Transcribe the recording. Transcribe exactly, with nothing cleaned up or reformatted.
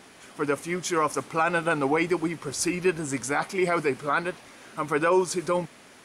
for the future of the planet, and the way that we proceeded is exactly how they planned it. And for those who don't